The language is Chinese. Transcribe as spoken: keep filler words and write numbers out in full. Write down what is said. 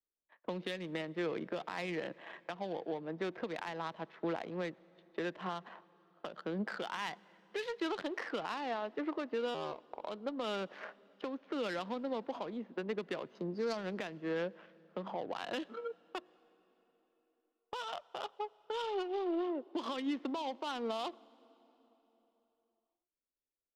同学里面就有一个 I 人，然后我我们就特别爱拉他出来，因为觉得他很很可爱，就是觉得很可爱啊，就是会觉得哦那么羞涩，然后那么不好意思的那个表情，就让人感觉很好玩。不好意思冒犯了。